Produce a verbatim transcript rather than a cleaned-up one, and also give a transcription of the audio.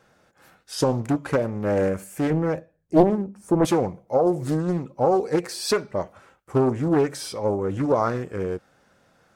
som du kan øh, finde information og viden og eksempler på U X og U I øh,